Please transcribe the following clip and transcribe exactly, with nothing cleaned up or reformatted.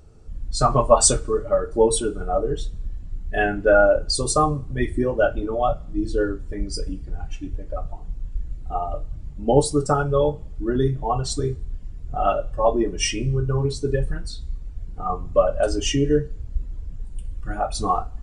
Some of us are, are closer than others. And uh, so some may feel that, you know what, these are things that you can actually pick up on. Uh, most of the time though, really, honestly, uh, probably a machine would notice the difference. Um, but as a shooter, perhaps not.